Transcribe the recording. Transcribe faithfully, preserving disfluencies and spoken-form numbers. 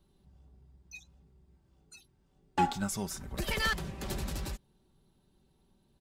できなそうですねこれ。